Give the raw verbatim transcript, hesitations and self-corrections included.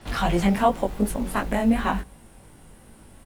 ขอดิฉันเข้าพบคุณสมศักดิ์ได้ไหมคะ